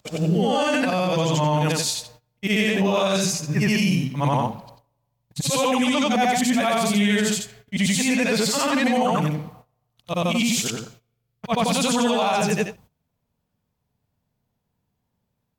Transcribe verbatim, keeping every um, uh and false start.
one of those moments, it was the moment. So when you look back two thousand years, you see that the Sunday morning of Easter, causes us to realize that